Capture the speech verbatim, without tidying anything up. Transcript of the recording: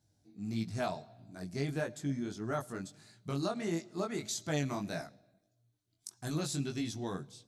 need help. And I gave that to you as a reference, but let me, let me expand on that. And listen to these words.